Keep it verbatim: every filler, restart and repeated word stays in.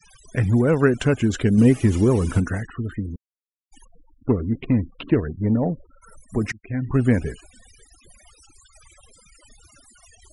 and whoever it touches can make his will and contract for the fever. Well, you can't cure it, you know, but you can prevent it.